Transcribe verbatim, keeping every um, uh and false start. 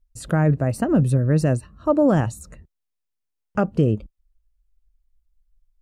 described by some observers as Hubble-esque. Update.